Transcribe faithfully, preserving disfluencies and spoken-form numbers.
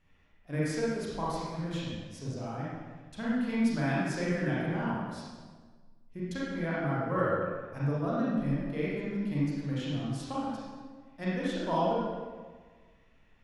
And accept this posse commission, says I. Turn king's man and save your neck and ours. He took me at my word, and the London pimp gave him the king's commission on the spot. And Bishop Albert